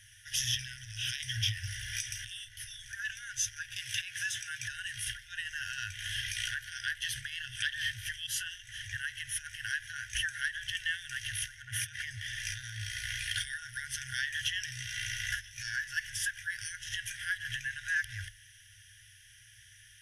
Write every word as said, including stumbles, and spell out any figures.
Oxygen out of the hydrogen. Oh, cool, right on. So I can take this when I'm done and throw it in a... I've, I've just made a hydrogen fuel cell, and I can fucking... I've got pure hydrogen now, and I can throw in a fucking um, car that runs on hydrogen. Cool, guys. I can separate oxygen from hydrogen in a vacuum.